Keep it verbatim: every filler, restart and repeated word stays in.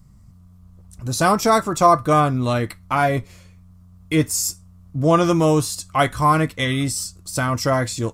The soundtrack for Top Gun, like, I... It's one of the most iconic eighties soundtracks you'll